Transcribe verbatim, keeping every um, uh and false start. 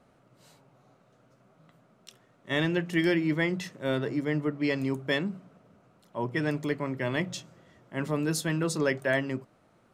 And in the trigger event, uh, the event would be a new pin. Okay, then click on connect, and from this window select add new.